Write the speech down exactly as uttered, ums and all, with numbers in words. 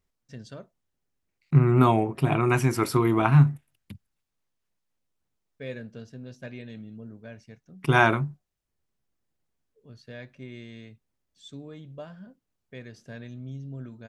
ascensor, No, claro, un ascensor sube y baja. pero entonces no estaría en el mismo lugar, ¿cierto? Claro. O sea que sube y baja, pero está en el mismo lugar.